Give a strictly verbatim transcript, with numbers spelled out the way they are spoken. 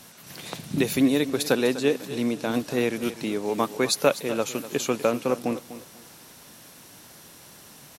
Definire questa legge limitante è riduttivo, ma questa è, la, è soltanto la punta